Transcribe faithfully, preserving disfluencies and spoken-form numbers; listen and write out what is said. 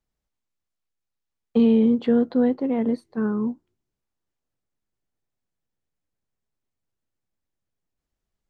Eh, yo tuve teoría del Estado.